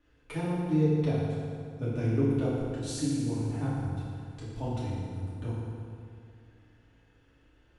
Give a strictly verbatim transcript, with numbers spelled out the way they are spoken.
Cannot be a doubt that they looked up to see what had happened to Ponting and the dog.